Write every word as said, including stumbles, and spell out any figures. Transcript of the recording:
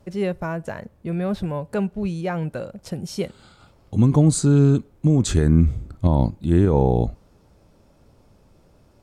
科技的发展有没有什么更不一样的呈现？我们公司目前、哦、也有